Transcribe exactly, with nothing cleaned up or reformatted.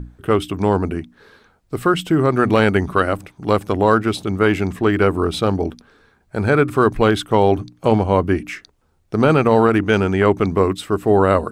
the coast of Normandy. The first two hundred landing craft left the largest invasion fleet ever assembled and headed for a place called Omaha Beach. The men had already been in the open boats for four hours.